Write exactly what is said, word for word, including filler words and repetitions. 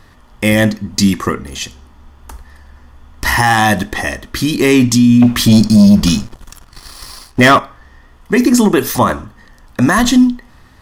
and deprotonation. PADPED, P A D P E D. Now, make things a little bit fun. Imagine